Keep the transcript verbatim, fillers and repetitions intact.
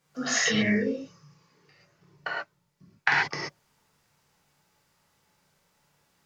Scary.